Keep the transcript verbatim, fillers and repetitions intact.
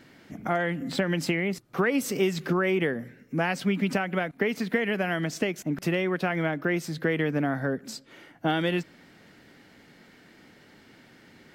our sermon series, Grace is Greater. Last week we talked about grace is greater than our mistakes, and today we're talking about grace is greater than our hurts. Um, it is